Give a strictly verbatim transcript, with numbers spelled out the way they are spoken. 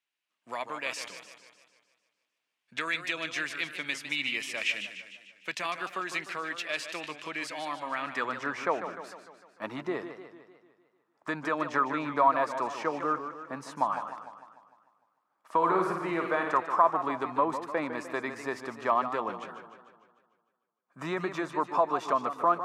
Robert Estel. During Dillinger's infamous media session, photographers encouraged Estel to put his arm around Dillinger's shoulders, and he did. Then Dillinger leaned on Estel's shoulder and smiled. Photos of the event are probably the most famous that exist of John Dillinger. The images were published on the front